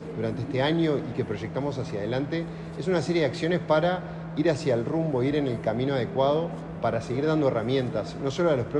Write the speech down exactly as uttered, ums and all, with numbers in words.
durante este año y que proyectamos hacia adelante es una serie de acciones para ir hacia el rumbo, ir en el camino adecuado, para seguir dando herramientas, no solo a los propios